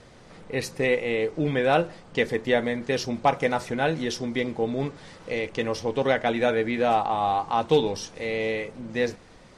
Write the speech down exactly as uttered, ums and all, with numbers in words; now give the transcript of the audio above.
este eh, humedal, que efectivamente es un parque nacional y es un bien común eh, que nos otorga calidad de vida a, a todos. Eh, desde